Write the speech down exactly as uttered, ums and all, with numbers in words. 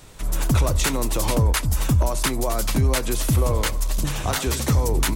clutching onto hope. Ask me what I do, I just flow, I just cope.